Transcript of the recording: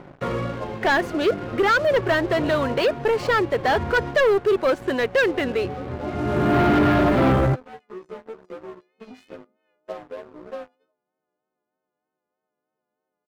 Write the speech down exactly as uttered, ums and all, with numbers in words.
కాశ్మీర్ గ్రామీణ ప్రాంతంలో ఉండే ప్రశాంతత కొత్త ఊపిరి పోస్తున్నట్టు ఉంటుంది.